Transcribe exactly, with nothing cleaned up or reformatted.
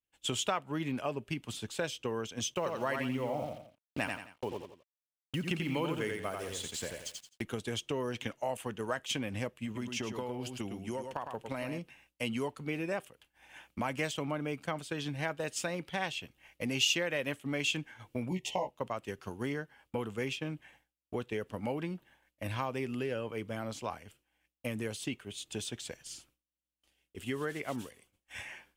So stop reading other people's success stories and start, start writing, writing your own. Now, now hold on. You can be motivated by their success because their stories can offer direction and help you reach your goals through your proper planning and your committed effort. My guests on Money Making Conversation have that same passion, and they share that information when we talk about their career, motivation, what they're promoting, and how they live a balanced life and their secrets to success. If you're ready, I'm ready.